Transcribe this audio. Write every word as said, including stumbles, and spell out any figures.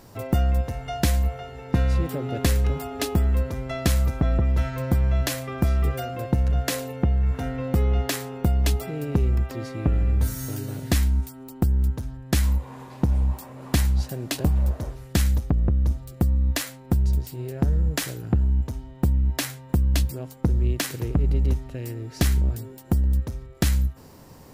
Sirabato. Sirabato. Ito siya pala. Saan to? Sira ano pala? Back to B three. Edit tayo next one.